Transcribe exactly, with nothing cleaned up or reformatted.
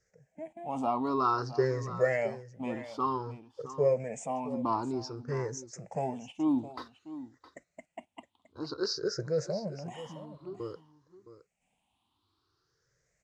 Once I realized James Brown made a song, a twelve minute song about I need some pants, some clothes and shoes. It's, it's, it's a good song, man. But